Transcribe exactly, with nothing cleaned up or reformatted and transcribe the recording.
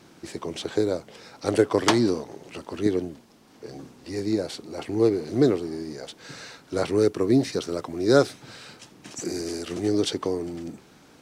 viceconsejera han recorrido, recorrieron en diez días, las nueve, en menos de diez días, las nueve provincias de la comunidad, eh, reuniéndose con